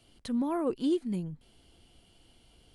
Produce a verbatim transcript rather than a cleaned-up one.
tomorrow evening.